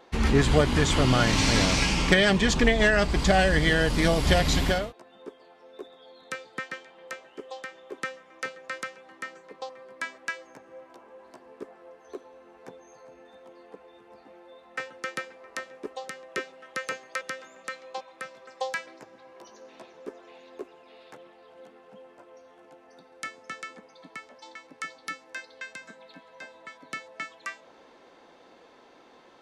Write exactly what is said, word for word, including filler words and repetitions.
is what this reminds me of. Okay, I'm just going to air up a tire here at the old Texaco.